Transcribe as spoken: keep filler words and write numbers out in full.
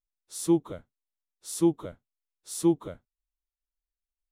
Сука, сука, сука.